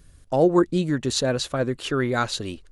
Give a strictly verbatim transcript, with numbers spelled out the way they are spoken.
All were eager to satisfy their curiosity,